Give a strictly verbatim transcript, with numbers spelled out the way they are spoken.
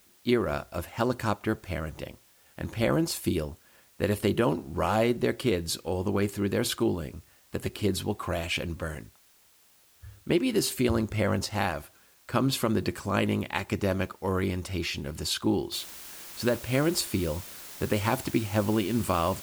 era of helicopter parenting, and parents feel that if they don't ride their kids all the way through their schooling, that the kids will crash and burn. Maybe this feeling parents have comes from the declining academic orientation of the schools, so that parents feel that they have to be heavily involved